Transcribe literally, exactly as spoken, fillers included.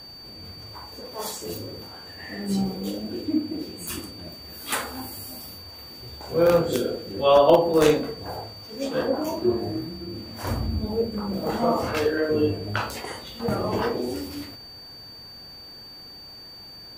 C'est possible. Well, well, hopefully. Early.